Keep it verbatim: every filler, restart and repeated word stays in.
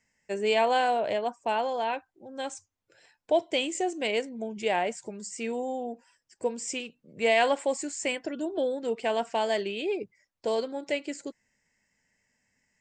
E ela, ela fala lá nas potências mesmo, mundiais, como se o, como se ela fosse o centro do mundo. O que ela fala ali, todo mundo tem que escutar.